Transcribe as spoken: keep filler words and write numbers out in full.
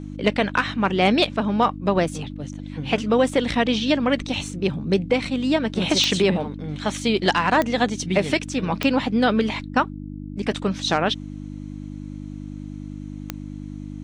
الا كان احمر لامع فهما بواسير، حيت البواسير الخارجيه المريض كيحس بهم، من الداخليه ما كيحسش بهم. خاص الاعراض اللي غادي تبين. افكتيفمون كاين واحد النوع من الحكه اللي كتكون في الشرج